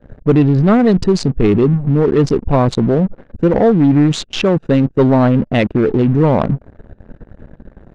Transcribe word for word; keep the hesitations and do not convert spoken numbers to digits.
but it is not anticipated, nor is it possible, that all readers shall think the line accurately drawn.